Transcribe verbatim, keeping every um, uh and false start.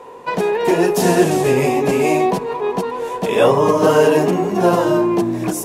Götür beni yollarında